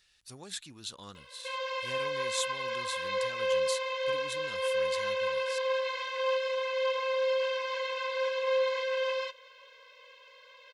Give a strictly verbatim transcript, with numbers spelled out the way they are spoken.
Zawojski was honest. He had only a small dose of intelligence, but it was enough for his happiness.